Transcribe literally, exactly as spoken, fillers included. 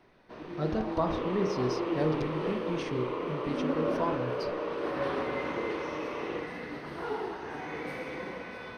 Other past releases have been reissued in digital formats.